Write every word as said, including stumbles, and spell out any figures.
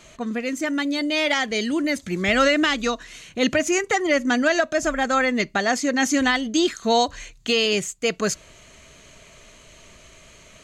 Conferencia mañanera del lunes primero de mayo, el presidente Andrés Manuel López Obrador en el Palacio Nacional dijo que este pues